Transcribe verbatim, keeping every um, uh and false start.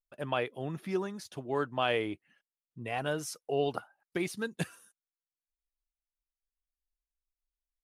and my own feelings toward my Nana's old basement.